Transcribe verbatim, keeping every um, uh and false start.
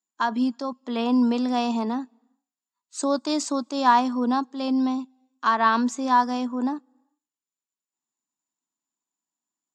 अभी तो प्लेन मिल गए हैं ना। सोते सोते आए हो ना प्लेन में, आराम से आ गए हो ना।